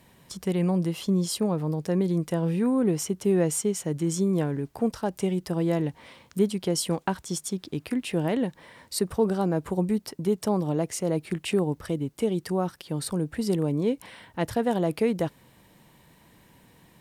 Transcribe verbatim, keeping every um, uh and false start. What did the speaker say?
Petit élément de définition avant d'entamer l'interview, le C T E A C, ça désigne le contrat territorial d'éducation artistique et culturelle. Ce programme a pour but d'étendre l'accès à la culture auprès des territoires qui en sont le plus éloignés à travers l'accueil d'artistes